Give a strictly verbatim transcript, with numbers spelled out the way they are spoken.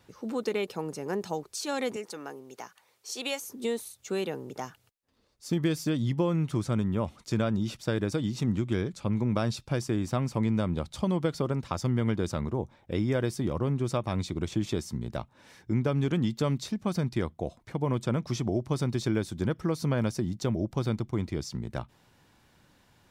후보들의 경쟁은 더욱 치열해질 전망입니다. 씨비에스 뉴스 조혜령입니다. 씨비에스의 이번 조사는요. 지난 이십사일에서 이십육일 전국 만 십팔 세 이상 성인 남녀 천오백삼십오 명을 대상으로 에이아르에스 여론조사 방식으로 실시했습니다. 응답률은 이 점 칠 퍼센트였고 표본 오차는 구십오 퍼센트 신뢰 수준의 플러스 마이너스 이 점 오 퍼센트포인트였습니다.